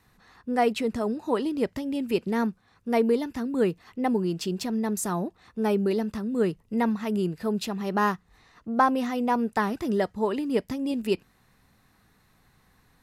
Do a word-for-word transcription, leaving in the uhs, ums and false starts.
Ngày truyền thống Hội Liên hiệp Thanh niên Việt Nam, ngày mười lăm tháng mười năm một nghìn chín trăm năm mươi sáu, ngày mười lăm tháng mười năm hai nghìn không trăm hai mươi ba. ba mươi hai năm tái thành lập Hội Liên hiệp Thanh niên Việt